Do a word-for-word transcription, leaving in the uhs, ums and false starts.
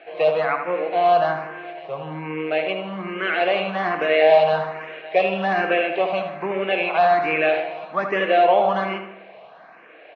اتبع قرآنه ثم إن علينا بيانه كلا بل تحبون العاجلة وتذرون